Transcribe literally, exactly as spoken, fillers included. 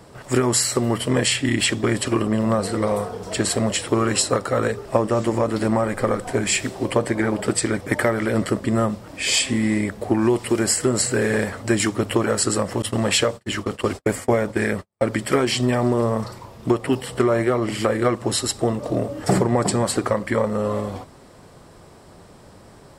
Vreau să mulțumesc și, și băieților minunați de la C S Muncitorul Reșița, care au dat dovadă de mare caracter și cu toate greutățile pe care le întâmpinăm și cu loturi restrânse de jucători. Astăzi am fost numai șapte jucători pe foaia de arbitraj. Ne-am bătut de la egal la egal, pot să spun, cu formația noastră campioană